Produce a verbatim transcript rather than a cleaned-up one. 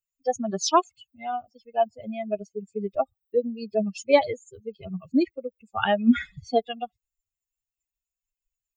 dass man das schafft, ja, sich vegan zu ernähren, weil das für viele doch irgendwie doch noch schwer ist, wirklich auch noch auf Milchprodukte vor allem. Das ist halt dann doch